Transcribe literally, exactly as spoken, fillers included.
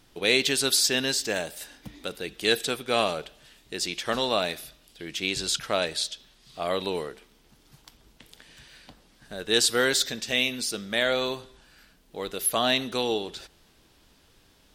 The wages of sin is death, but the gift of God is eternal life through Jesus Christ our Lord. Uh, this verse contains the marrow or the fine gold